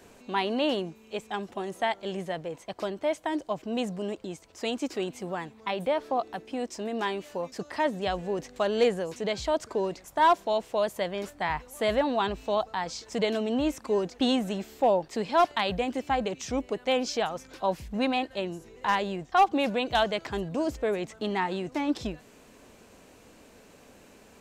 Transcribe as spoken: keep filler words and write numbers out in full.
My name is Amponsa Elizabeth, a contestant of Miss Bunu East twenty twenty-one. I therefore appeal to me mindful to cast their vote for Lizelle to the short code star four four seven star seven one four hash to the nominees code P Z four to help identify the true potentials of women and our youth. Help me bring out the can-do spirit in our youth. Thank you.